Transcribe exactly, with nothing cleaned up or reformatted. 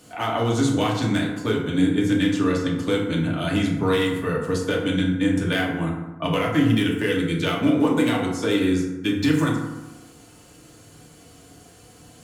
I was just watching that clip, and it, it's an interesting clip, and uh, he's brave for, for stepping in, into that one. Uh, but I think he did a fairly good job. One, one thing I would say is the difference